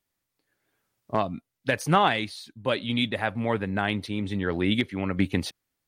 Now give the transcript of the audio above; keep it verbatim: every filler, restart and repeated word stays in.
Um, that's nice, but you need to have more than nine teams in your league if you want to be considered